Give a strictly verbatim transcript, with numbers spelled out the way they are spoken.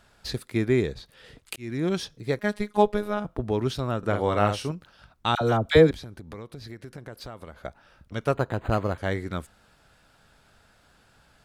τις ευκαιρίες. Κυρίως για κάτι οικόπεδα που μπορούσαν να τα αγοράσουν, αλλά απέρριψαν την πρόταση γιατί ήταν κατσάβραχα. Μετά τα κατσάβραχα έγιναν